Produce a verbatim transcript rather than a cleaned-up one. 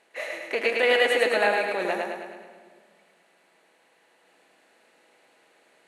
Que estoy agradecida con la agrícola.